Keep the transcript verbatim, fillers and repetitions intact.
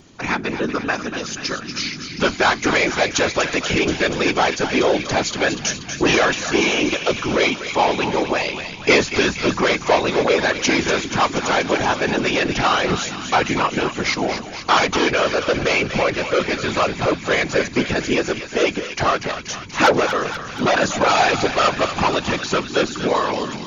What happened in the Methodist Church? The fact remains that just like the kings and Levites of the Old Testament, we are seeing a great falling away. Is this the great falling away that Jesus prophesied would happen in the end times? I do not know for sure. I do know that the main point of focus is on Pope Francis because he is a big target. However, let us rise above the politics of this world.